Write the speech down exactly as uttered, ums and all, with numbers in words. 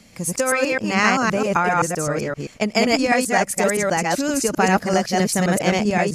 Story now they are the story. An N P R Black Stories Black Truth, you'll find a collection of some of N P R's